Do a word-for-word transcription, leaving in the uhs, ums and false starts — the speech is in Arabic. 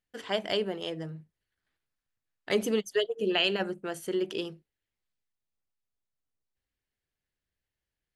في حياة اي بني ادم. انت بالنسبة لك العيلة بتمثل لك ايه؟